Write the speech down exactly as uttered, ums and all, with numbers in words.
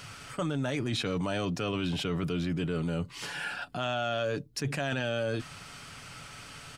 from The Nightly Show, my old television show, for those of you that don't know, uh, to kind of